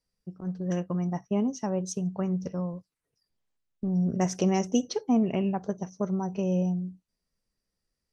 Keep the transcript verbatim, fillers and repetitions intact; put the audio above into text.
y con tus recomendaciones, a ver si encuentro las que me has dicho en, en la plataforma que,